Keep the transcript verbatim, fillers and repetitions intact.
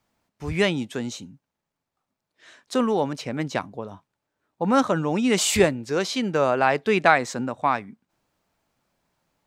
不愿意遵行。正如我们前面讲过的，我们很容易的选择性的来对待神的话语。